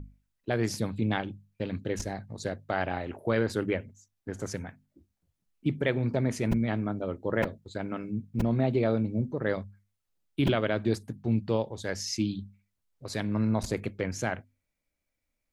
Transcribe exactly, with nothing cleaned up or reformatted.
la decisión final de la empresa, o sea, para el jueves o el viernes de esta semana. Y pregúntame si me han mandado el correo. O sea, no, no me ha llegado ningún correo. Y la verdad, yo a este punto, o sea, sí, o sea, no, no sé qué pensar.